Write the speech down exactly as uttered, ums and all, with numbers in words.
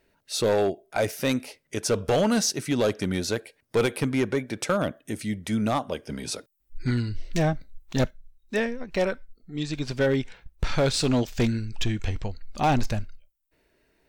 So I think it's a bonus if you like the music, but it can be a big deterrent if you do not like the music. Hmm. Yeah. Yep. Yeah, I get it. Music is a very personal thing to people. I understand.